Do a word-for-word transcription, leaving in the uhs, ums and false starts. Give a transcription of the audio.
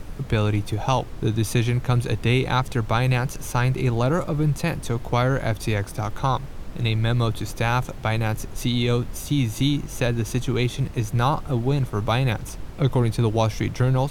ability to help. The decision comes a day after Binance signed a letter of intent to acquire F T X dot com. In a memo to staff, Binance C E O C Z said the situation is not a win for Binance. According to the Wall Street Journal,